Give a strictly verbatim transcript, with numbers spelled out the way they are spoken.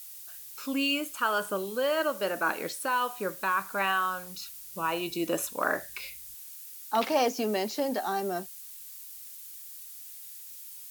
Please tell us a little bit about yourself, your background, why you do this work. Okay, as you mentioned, I'm a